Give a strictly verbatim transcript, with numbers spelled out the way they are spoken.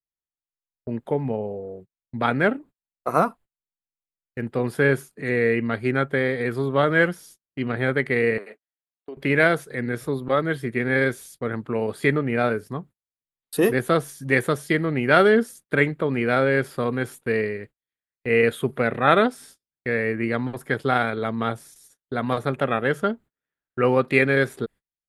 un como banner. Ajá. Entonces, eh, imagínate esos banners, imagínate que tú tiras en esos banners y tienes, por ejemplo, cien unidades, ¿no? De Sí. esas, de esas cien unidades, treinta unidades son este eh, súper raras, que digamos que es la, la más, la más alta rareza. Luego tienes